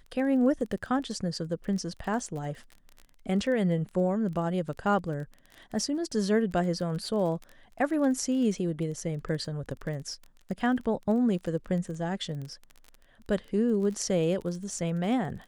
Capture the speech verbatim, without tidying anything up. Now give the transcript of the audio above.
carrying with it the consciousness of the prince's past life, enter and inform the body of a cobbler. As soon as deserted by his own soul, everyone sees he would be the same person with the prince, accountable only for the prince's actions. But who would say it was the same man?